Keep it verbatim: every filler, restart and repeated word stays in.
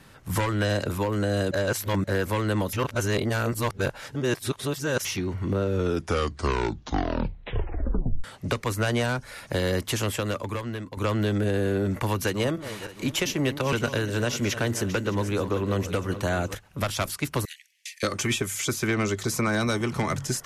wolne, wolne, snom, wolne moc, also in Hanzowe, coś ze sił. Do Poznania, e, ciesząc się one ogromnym, ogromnym e, powodzeniem i cieszy mnie to, że, że nasi mieszkańcy będą mogli oglądać dobry teatr warszawski w Poznaniu. Ja, oczywiście wszyscy wiemy, że Krystyna Janda wielką artystką